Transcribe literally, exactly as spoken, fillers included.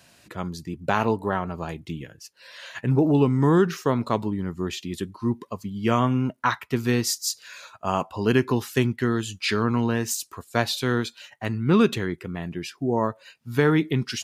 becomes the battleground of ideas. And what will emerge from Kabul University is a group of young activists, uh, political thinkers, journalists, professors, and military commanders who are very interested